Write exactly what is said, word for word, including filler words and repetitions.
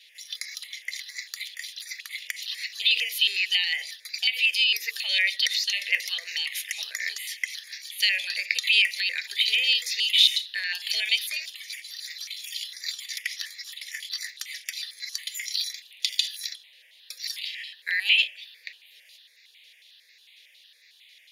And you can see that if you do use a color in dish soap, it will mix colors. So it could be a great opportunity to teach uh, color mixing. Alright.